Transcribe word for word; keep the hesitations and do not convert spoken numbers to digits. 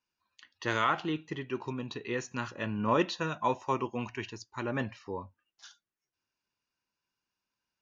Der Rat legte die Dokumente erst nach erneuter Aufforderung durch das Parlament vor.